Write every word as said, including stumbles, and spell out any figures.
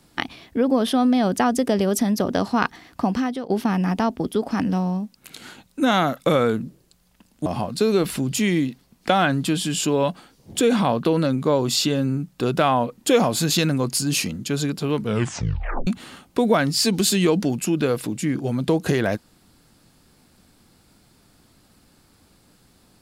如果说没有照这个流程走的话，恐怕就无法拿到补助款咯。那呃，好，这个辅具当然就是说最好都能够先得到，最好是先能够咨询，就是他说不管是不是有补助的辅具，我们都可以来